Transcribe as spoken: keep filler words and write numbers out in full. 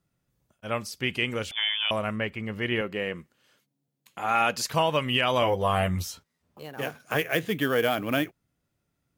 I don't speak English and I'm making a video game. Uh, just call them yellow limes. You know. Yeah, I, I think you're right on. When I